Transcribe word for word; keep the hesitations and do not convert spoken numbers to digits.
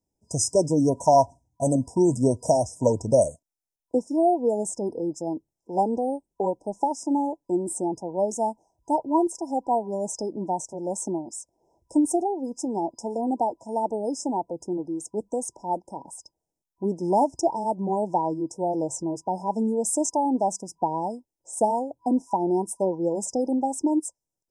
to schedule your call and improve your cash flow today. If you're a real estate agent, lender, or professional in Santa Rosa that wants to help our real estate investor listeners, consider reaching out to learn about collaboration opportunities with this podcast. We'd love to add more value to our listeners by having you assist our investors buy, sell, and finance their real estate investments